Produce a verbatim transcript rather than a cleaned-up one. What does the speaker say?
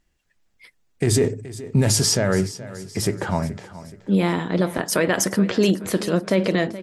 Is it necessary? Is it kind? Yeah, I love that. Sorry, that's a complete sort of, I've taken a